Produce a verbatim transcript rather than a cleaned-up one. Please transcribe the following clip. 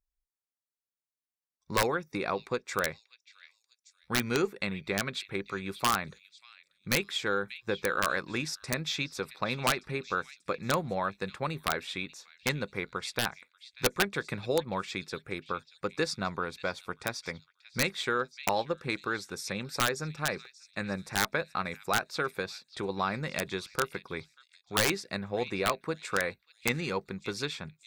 Lower the output tray. Remove any damaged paper you find. Make sure that there are at least ten sheets of plain white paper, but no more than twenty-five sheets, in the paper stack. The printer can hold more sheets of paper, but this number is best for testing. Make sure all the paper is the same size and type, and then tap it on a flat surface to align the edges perfectly. Raise and hold the output tray in the open position.